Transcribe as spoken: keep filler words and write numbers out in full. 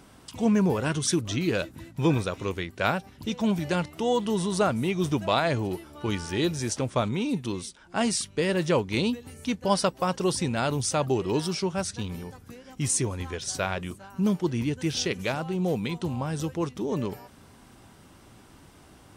comemorar o seu dia. Vamos aproveitar e convidar todos os amigos do bairro, pois eles estão famintos à espera de alguém que possa patrocinar um saboroso churrasquinho. E seu aniversário não poderia ter chegado em momento mais oportuno.